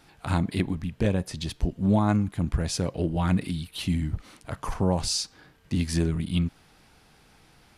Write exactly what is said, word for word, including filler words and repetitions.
um, it would be better to just put one compressor or one E Q across the auxiliary in.